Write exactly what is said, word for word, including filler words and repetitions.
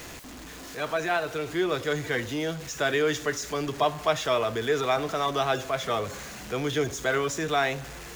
E aí, rapaziada, tranquilo? Aqui é o Ricardinho. Estarei hoje participando do Papo Pachola, beleza? Lá no canal da Rádio Pachola. Tamo junto, espero vocês lá, hein?